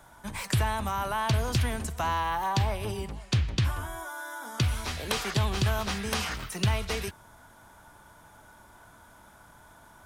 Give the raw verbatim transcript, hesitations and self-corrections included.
'Cause I'm all out of strength to fight. And if you don't love me tonight, baby,